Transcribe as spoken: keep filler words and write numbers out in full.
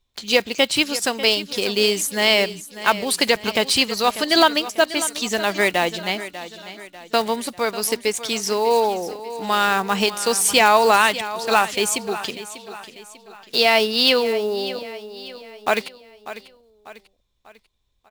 de aplicativos também, que eles, né, a busca de aplicativos, o afunilamento da pesquisa, na verdade, né? Então, vamos supor, você pesquisou uma, uma rede social lá, tipo, sei lá, Facebook. E aí, o...